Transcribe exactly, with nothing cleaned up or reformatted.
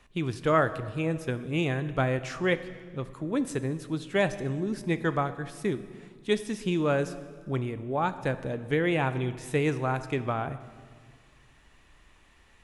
He was dark and handsome and, by a trick of coincidence, was dressed in loose knickerbocker suit, just as he was when he had walked up that very avenue to say his last goodbye.